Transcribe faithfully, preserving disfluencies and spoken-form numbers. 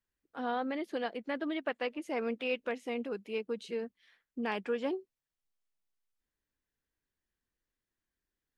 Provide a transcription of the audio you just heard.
हाँ, मैंने सुना, इतना तो मुझे पता है कि सेवेंटी एट परसेंट होती है कुछ नाइट्रोजन।